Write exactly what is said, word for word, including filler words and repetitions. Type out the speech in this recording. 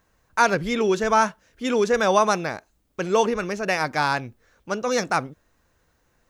อ่ะแต่พี่รู้ใช่ปะพี่รู้ใช่ไหมว่ามันอ่ะเป็นโรคที่มันไม่แสดงอาการมันต้องอย่างต่ำ